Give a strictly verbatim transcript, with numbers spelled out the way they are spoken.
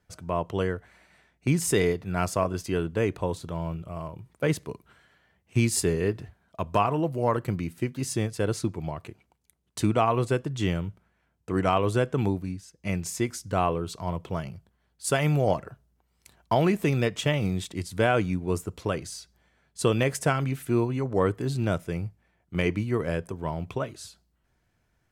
basketball player. He said, and I saw this the other day posted on um, Facebook, he said a bottle of water can be fifty cents at a supermarket, two dollars at the gym, three dollars at the movies, and six dollars on a plane. Same water. Only thing that changed its value was the place. So next time you feel your worth is nothing, maybe you're at the wrong place.